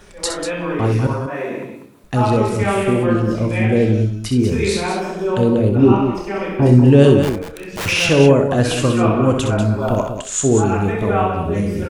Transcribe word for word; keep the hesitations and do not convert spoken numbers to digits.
I have as a feeling of many tears, and I look and lo, a shower as from a watering pot falling upon the lady.